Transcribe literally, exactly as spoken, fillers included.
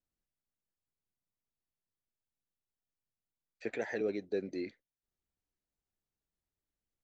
فكرة حلوة جدا دي.